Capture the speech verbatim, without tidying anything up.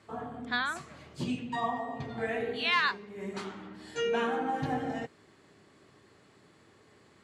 Huh? Yeah.